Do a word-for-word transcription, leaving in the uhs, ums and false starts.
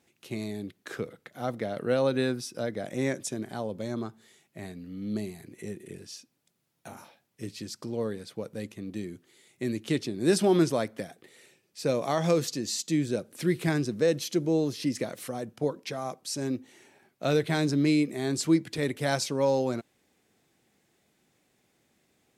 can cook. I've got relatives, I've got aunts in Alabama, and man, it is, ah, it's just glorious what they can do in the kitchen. And this woman's like that. So our hostess stews up three kinds of vegetables. She's got fried pork chops and other kinds of meat and sweet potato casserole. And